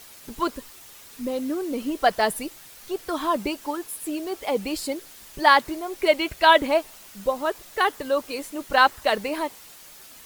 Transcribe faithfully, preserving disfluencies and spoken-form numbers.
ਪੁੱਤ, ਮੈਨੂੰ ਨਹੀਂ ਪਤਾ ਸੀ ਕੀ ਤੁਹਾਡੇ ਕੋਲ ਸੀਮਿਤ ਐਡੀਸ਼ਨ ਪਲੈਟੀਨਮ ਕ੍ਰੈਡਿਟ ਕਾਰਡ ਹੈ। ਬਹੁਤ ਘੱਟ ਲੋਕ ਇਸ ਨੂੰ ਪ੍ਰਾਪਤ ਕਰਦੇ ਹਨ।